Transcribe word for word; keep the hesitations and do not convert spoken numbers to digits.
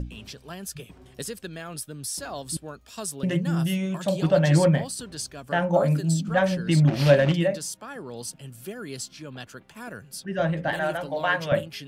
ancient landscape. As if the mounds themselves weren't puzzling enough, archaeologists also discovered earthen structures into spirals and various geometric patterns. Many of the large ancient